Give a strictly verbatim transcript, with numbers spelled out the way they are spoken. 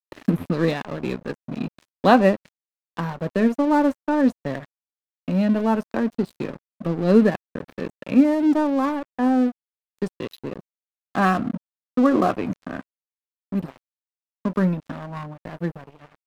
That's the reality of this knee. Love it, uh, but there's a lot of scars there, and a lot of scar tissue below that surface, and a lot of just issues. Um, so we're loving her. We're bringing her along with everybody else.